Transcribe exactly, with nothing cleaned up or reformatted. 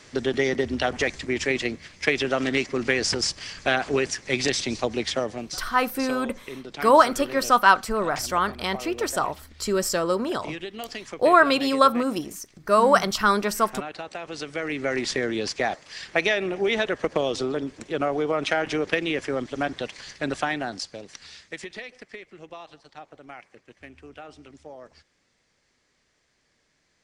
that the D A didn't object to be treating, treated on an equal basis uh, with existing public servants. Thai food, so go and take yourself out to a restaurant and treat yourself to a solo meal. Or maybe you love movies. Go and challenge yourself to... And I thought that was a very, very serious gap. Again, we had a proposal, and you know, we won't charge you a penny if you implement it in the finance bill. If you take the people who bought at the top of the market between two thousand four